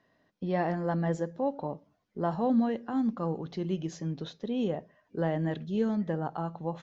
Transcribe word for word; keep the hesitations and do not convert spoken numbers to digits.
Ja en la mezepoko la homoj ankaŭ utiligis industrie la energion de la akvo